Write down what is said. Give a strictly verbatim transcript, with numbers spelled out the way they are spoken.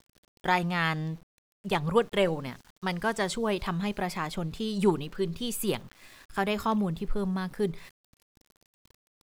รายงานอย่างรวดเร็วเนี่ยมันก็จะช่วยทำให้ประชาชนที่อยู่ในพื้นที่เสี่ยงเขาได้ข้อมูลที่เพิ่มมากขึ้น